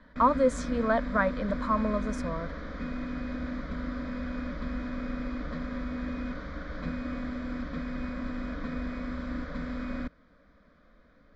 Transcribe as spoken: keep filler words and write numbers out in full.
All this he let write in the pommel of the sword.